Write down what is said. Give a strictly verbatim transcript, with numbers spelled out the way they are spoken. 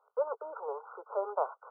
In the evening she came back.